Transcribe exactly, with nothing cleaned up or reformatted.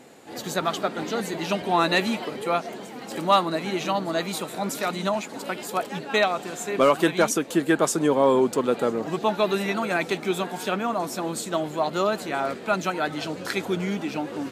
Est-ce que ça marche pas plein de choses? C'est des gens qui ont un avis, quoi, tu vois. Parce que moi, à mon avis, les gens, mon avis sur Franz Ferdinand, je pense pas qu'ils soient hyper intéressés. Bah alors, quelle, perso quelle, quelle personne il y aura autour de la table? On peut pas encore donner des noms, il y en a quelques-uns confirmés, on a aussi d'en voir d'autres. Il y a plein de gens, il y aura des gens très connus, des gens qui ont,